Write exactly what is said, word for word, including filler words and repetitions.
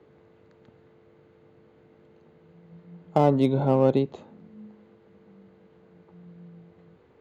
Адик говорит.